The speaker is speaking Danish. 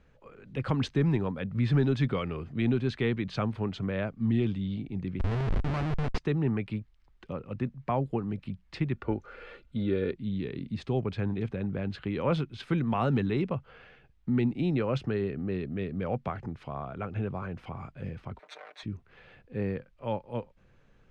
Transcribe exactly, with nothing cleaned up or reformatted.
der kom en stemning om, at vi er simpelthen nødt til at gøre noget. Vi er nødt til at skabe et samfund, som er mere lige end det vi har. Det var en stemning, man gik, og, og den baggrund, man gik til det på i, i, i Storbritannien efter anden verdenskrig. Også selvfølgelig meget med Labour, men egentlig også med, med, med, med opbakning fra langt hen ad vejen fra, øh, fra konservative. Øh, og, og